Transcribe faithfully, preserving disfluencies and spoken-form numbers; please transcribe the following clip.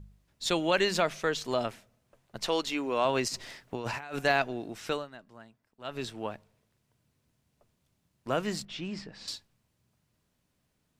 So what is our first love? I told you we'll always, we'll have that, we'll, we'll fill in that blank. Love is what? Love is Jesus.